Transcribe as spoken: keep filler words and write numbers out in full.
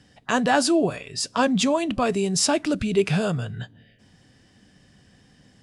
And as always, I'm joined by the encyclopedic Herman.